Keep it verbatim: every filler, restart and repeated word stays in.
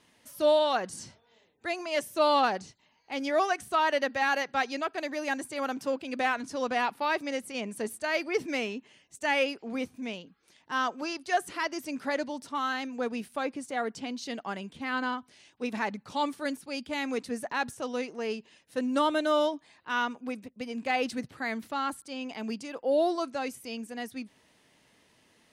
Sword. Bring me a sword. And you're all excited about it, but you're not going to really understand what I'm talking about until about five minutes in. So stay with me. Stay with me. Uh, we've just had this incredible time where we focused our attention on Encounter. We've had conference weekend, which was absolutely phenomenal. Um, we've been engaged with prayer and fasting, and we did all of those things. And as we